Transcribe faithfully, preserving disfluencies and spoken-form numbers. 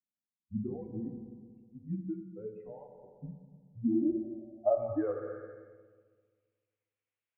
Delaunay studierte bei Jean Baptiste Biot an der